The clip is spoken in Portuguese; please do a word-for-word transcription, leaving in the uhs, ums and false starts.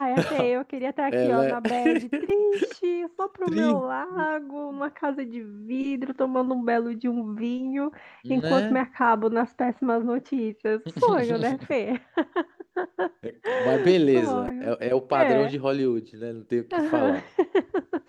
Ai, até eu queria estar aqui, ó, Ela na bad, triste, só para o meu Triste. lago, uma casa de vidro, tomando um belo de um vinho, enquanto me Né? acabo nas péssimas notícias. Sonho, né, Fê? Mas beleza, Sonho. é é o padrão de É. Hollywood, né, não tem o que falar.